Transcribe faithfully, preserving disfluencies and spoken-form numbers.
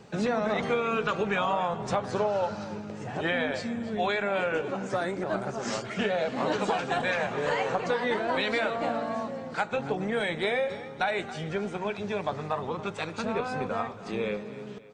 친구들 이끌다 보면 참 서로 예 오해를 쌓인 게 많아서 예 방금도 말했는데 예, 갑자기 왜냐면 같은 동료에게 나의 진정성을 인정을 받는다는 것보다 더 짜릿한 일이 없습니다. 예.